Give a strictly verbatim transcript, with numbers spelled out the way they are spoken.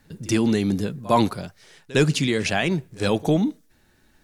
deelnemende banken. Leuk dat jullie er zijn. Welkom.